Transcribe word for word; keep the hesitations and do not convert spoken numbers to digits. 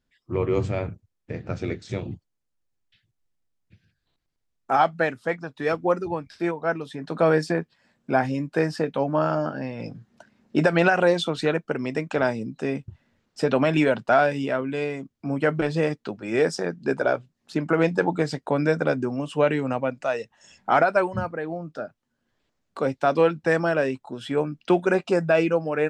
gloriosa de esta selección. Ah, perfecto, estoy de acuerdo contigo, Carlos. Siento que a veces la gente se toma, eh, y también las redes sociales permiten que la gente se tome libertades y hable muchas veces estupideces detrás, simplemente porque se esconde detrás de un usuario y una pantalla. Ahora te hago una pregunta. Está todo el tema de la discusión. ¿Tú crees que Dairo Moreno